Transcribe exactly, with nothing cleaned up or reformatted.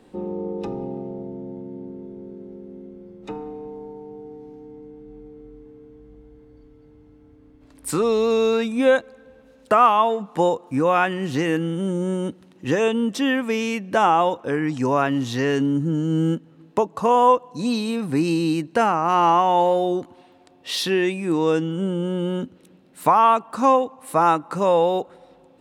子曰：“道不远人，人之为道而远人，不可以为道。”诗云：“法口，法口，